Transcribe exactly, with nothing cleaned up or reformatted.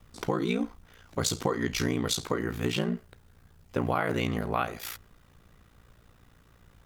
support you or support your dream or support your vision, then why are they in your life?